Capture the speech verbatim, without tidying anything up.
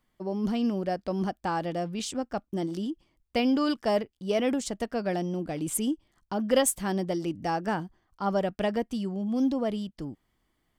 ಒಂಬೈನೂರ ತೊಂಬತ್ತಾರರ ವಿಶ್ವಕಪ್‌ನಲ್ಲಿ ತೆಂಡೂಲ್ಕರ್ ಎರಡು ಶತಕಗಳನ್ನು ಗಳಿಸಿ ಅಗ್ರಸ್ಥಾನದಲ್ಲಿದ್ದಾಗ ಅವರ ಪ್ರಗತಿಯು ಮುಂದುವರಿಯಿತು.